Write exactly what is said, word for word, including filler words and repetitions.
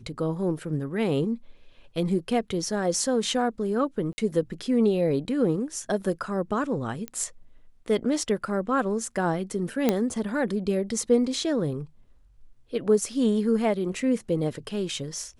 to go home from the rain, and who kept his eyes so sharply open to the pecuniary doings of the Carbottleites that Mister Carbottle's guides and friends had hardly dared to spend a shilling. It was he who had in truth been efficacious,